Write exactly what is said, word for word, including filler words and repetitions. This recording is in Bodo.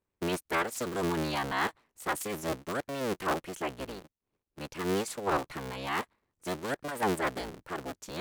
मिस्टार सुब्रमनियानआ सासे जोबोद मिनिथाव फेस्लागिरि। बिथांनि श'आव थांनाया जोबोद मोजां जादों, पार्बती।